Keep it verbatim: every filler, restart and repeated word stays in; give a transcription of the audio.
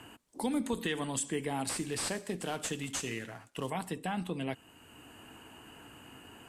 Come potevano spiegarsi le sette tracce di cera, trovate tanto nella